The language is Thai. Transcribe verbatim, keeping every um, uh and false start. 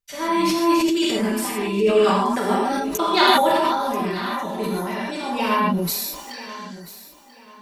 ใช่ใช่ที่มีแต่น้ำใสอย่างเดียวเนาะแต่ว่าต้มยำเขาก็ทำอร่อยนะของติ๋วน้อยอะพี่ลองยำ